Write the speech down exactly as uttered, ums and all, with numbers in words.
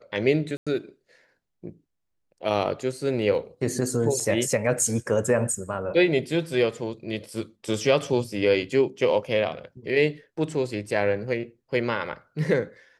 I mean 就是呃，就是你有就是是出席，想想要及格这样子罢了。对，你就只有出，你只只需要出席而已，就就 OK 了的，因为不出席家人会会骂嘛。